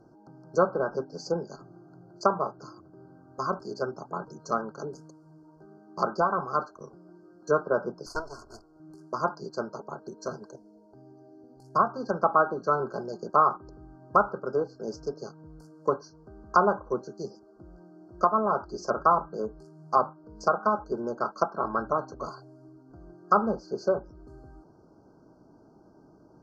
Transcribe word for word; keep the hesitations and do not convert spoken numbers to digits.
ज्योतिरादित्य सिंधिया संभवतः Bharatiya Janata party join कर ली थी और ग्यारह मार्च को ज्योतिरादित्य सिंधिया ने भारतीय जनता पार्टी ज्वाइन कर ली। भारतीय जनता पार्टी ज्वाइन करने के बाद मध्य प्रदेश में स्थितियां कुछ अलग हो चुकी है। कमलनाथ की सरकार पे अब सरकार गिरने का खतरा मंडरा चुका है। हमने इस विषय में